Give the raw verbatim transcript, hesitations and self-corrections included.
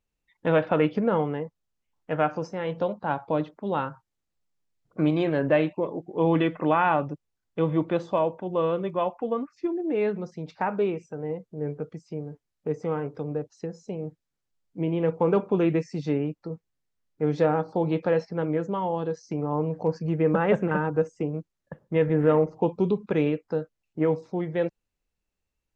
Eu vai falei que não, né? Aí vai falou assim, ah, então tá, pode pular. Menina, daí co- eu olhei pro lado, eu vi o pessoal pulando, igual pulando filme mesmo, assim, de cabeça, né? Dentro da piscina. Falei assim, ah, então deve ser assim. Menina, quando eu pulei desse jeito, eu já afoguei, parece que na mesma hora, assim, ó, eu não consegui ver mais nada, assim. Minha visão ficou tudo preta. E eu fui vendo.